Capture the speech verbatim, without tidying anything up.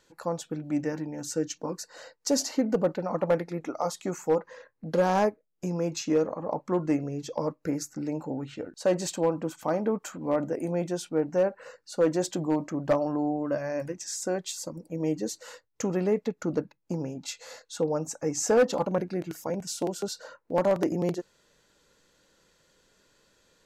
icons will be there in your search box. Just hit the button, automatically it will ask you for drag image here or upload the image or paste the link over here. So I just want to find out what the images were there. So I just go to download and I just search some images to relate it to that image. So once I search, automatically it will find the sources, what are the images